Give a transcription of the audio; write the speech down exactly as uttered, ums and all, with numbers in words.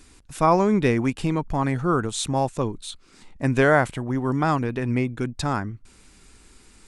The following day we came upon a herd of small thoats, and thereafter we were mounted and made good time.